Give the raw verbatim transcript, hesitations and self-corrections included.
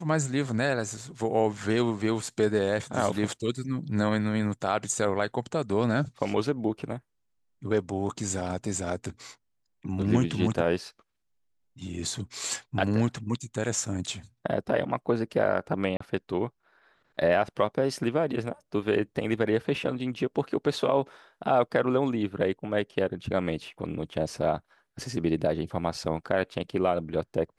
mais livro, né? Elas- Vou ver, ver os P D F Ah, dos o fa- livros todos no, não, no, no tablet, celular e computador, né? famoso e-book, né? O e-book, exato, exato. Os livros Muito, muito, digitais. isso. Até, Muito, muito interessante. é, tá aí uma coisa que a- também afetou. É as próprias livrarias, né? Tu vê, tem livraria fechando de em dia porque o pessoal, ah, eu quero ler um livro. Aí como é que era antigamente, quando não tinha essa acessibilidade à informação? O cara tinha que ir lá na biblioteca